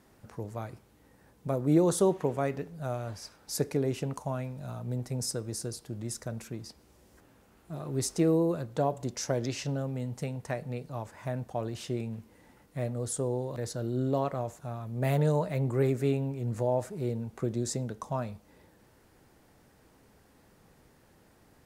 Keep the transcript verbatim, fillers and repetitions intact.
provide. But we also provide uh, circulation coin uh, minting services to these countries. Uh, we still adopt the traditional minting technique of hand polishing, and also there's a lot of uh, manual engraving involved in producing the coin.